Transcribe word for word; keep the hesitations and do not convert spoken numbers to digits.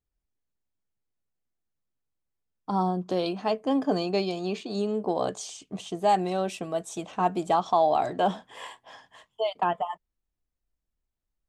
嗯，对，还更可能一个原因是英国实实在没有什么其他比较好玩儿的，所以大家